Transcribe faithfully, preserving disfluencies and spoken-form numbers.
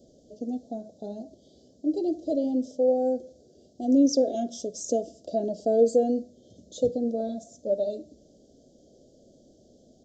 in the crock pot. I'm going to put in four, and these are actually still kind of frozen chicken breasts, but I